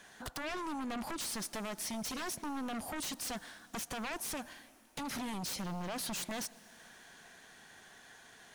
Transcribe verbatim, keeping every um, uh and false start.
актуальными, нам хочется оставаться интересными, нам хочется оставаться инфлюенсерами, раз уж нас